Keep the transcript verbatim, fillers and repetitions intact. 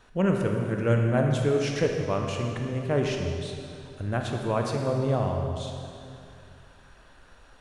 One of them had learned Mansfield's trick of answering communications, and that of writing on the arms.